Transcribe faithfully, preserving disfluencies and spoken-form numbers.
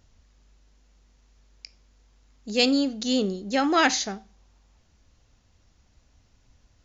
я не евгений я маша